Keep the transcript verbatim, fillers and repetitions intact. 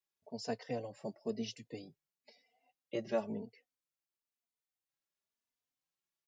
consacré à l'enfant prodige du pays, Edvard Munch.